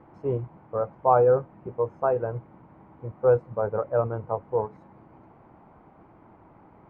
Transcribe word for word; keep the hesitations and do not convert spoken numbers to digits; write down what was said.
C. For a fire, he fell silent, impressed by their elemental force.